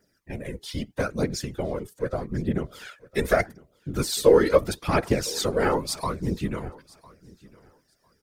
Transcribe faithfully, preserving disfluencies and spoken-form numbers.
and, and keep that legacy going with um, Mendino. In fact, the story of this podcast surrounds on Mendino.